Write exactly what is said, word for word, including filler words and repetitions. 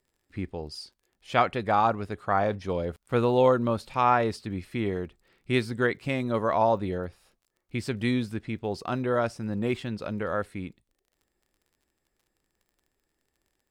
Peoples, shout to God with a cry of joy, for the Lord Most High is to be feared. He is the great King over all the earth. He subdues the peoples under us and the nations under our feet.